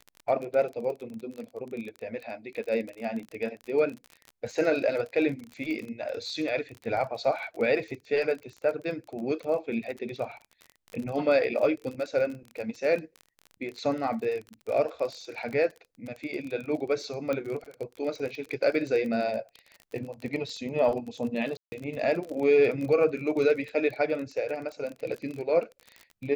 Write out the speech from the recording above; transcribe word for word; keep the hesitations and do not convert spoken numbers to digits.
حرب باردة برضه من ضمن الحروب اللي بتعملها أمريكا دايما يعني اتجاه الدول. بس أنا اللي أنا بتكلم فيه إن الصين عرفت تلعبها صح، وعرفت فعلا تستخدم قوتها في الحتة دي صح. إن هما الأيفون مثلا كمثال بيتصنع ب- بأرخص الحاجات، ما فيه إلا اللوجو بس هما اللي بيروحوا يحطوه مثلا شركة أبل، زي ما المنتجين الصينيين أو المصنعين الصينيين قالوا، ومجرد اللوجو ده بيخلي الحاجة من سعرها مثلا ثلاثين دولار ل